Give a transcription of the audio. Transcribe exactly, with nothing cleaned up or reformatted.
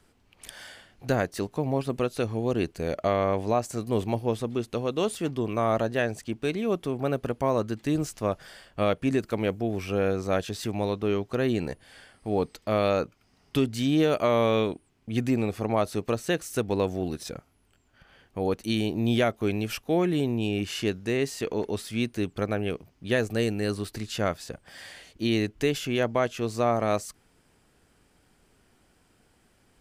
Да, цілком можна про це говорити. А, власне, ну, з мого особистого досвіду, на радянський період в мене припало дитинство. А, підлітком я був вже за часів молодої України. От, а, тоді а, єдину інформацію про секс – це була вулиця. От, і ніякої ні в школі, ні ще десь освіти, принаймні, я з нею не зустрічався. І те, що я бачу зараз,